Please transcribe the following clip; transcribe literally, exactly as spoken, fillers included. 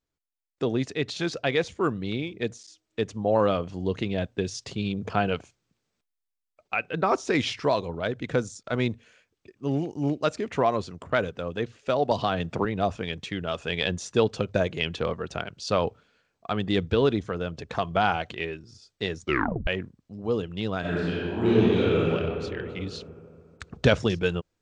the least. It's just, I guess for me, it's it's more of looking at this team kind of, I, not say struggle, right? Because, I mean, l- l- let's give Toronto some credit, though. They fell behind three nothing and two nothing and still took that game to overtime. So, I mean, the ability for them to come back is is there. Right? William Nylander is really good in the playoffs here. He's definitely been